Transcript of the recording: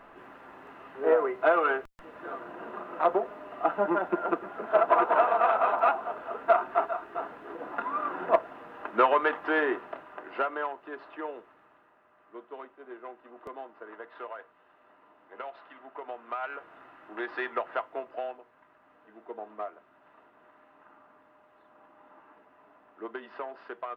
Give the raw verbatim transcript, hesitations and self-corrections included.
Eh oui. Ah ouais. Ah bon? Ne remettez jamais en question l'autorité des gens qui vous commandent, ça les vexerait. Mais lorsqu'ils vous commandent mal, vous pouvez essayer de leur faire comprendre qu'ils vous commandent mal. L'obéissance, c'est pas un